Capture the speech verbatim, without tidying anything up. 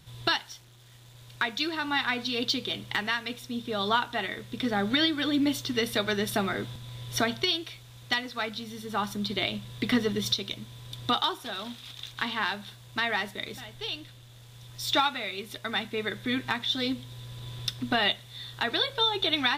But I do have my I G A chicken, and that makes me feel a lot better because I really, really missed this over the summer. So I think that is why Jesus is awesome today, because of this chicken. But also, I have my raspberries. I think strawberries are my favorite fruit, actually. But I really feel like getting raspberries.